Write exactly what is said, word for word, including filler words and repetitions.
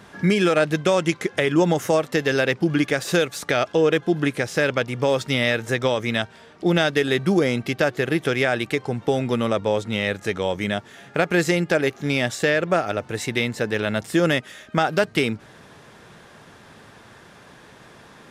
Milorad Dodik è l'uomo forte della Repubblica Srpska o Repubblica Serba di Bosnia e Erzegovina, una delle due entità territoriali che compongono la Bosnia e Erzegovina. Rappresenta l'etnia serba alla presidenza della nazione, ma da tempo